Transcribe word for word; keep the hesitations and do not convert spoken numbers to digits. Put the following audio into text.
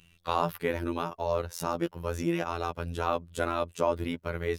ق کے رہنما اور سابق وزیر اعلیٰ پنجاب جناب چودھری پرویز